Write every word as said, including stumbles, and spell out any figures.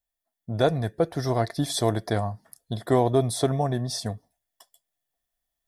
Dan n'est pas toujours actif sur le terrain, il coordonne seulement les missions.